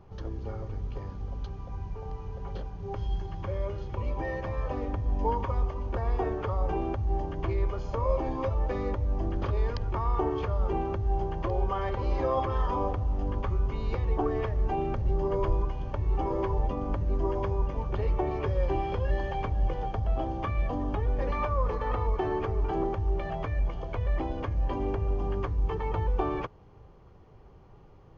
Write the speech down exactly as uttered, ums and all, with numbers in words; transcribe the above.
comes out again.